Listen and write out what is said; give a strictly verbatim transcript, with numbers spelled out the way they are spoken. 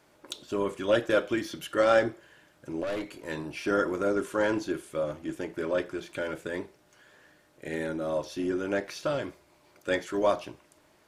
So if you like that, please subscribe and like and share it with other friends if uh, you think they like this kind of thing. And I'll see you the next time. Thanks for watching.